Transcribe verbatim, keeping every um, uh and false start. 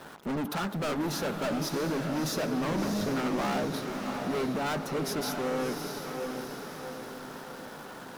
When we've talked about reset buttons here, there's reset moments in our lives where God takes us there